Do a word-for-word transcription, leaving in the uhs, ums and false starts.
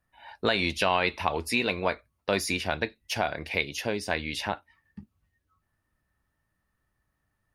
例如在投資領域對市場的長期趨勢預測